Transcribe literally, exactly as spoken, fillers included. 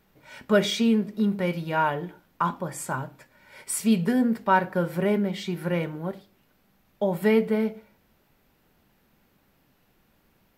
pășind imperial, apăsat, sfidând parcă vreme și vremuri, o vede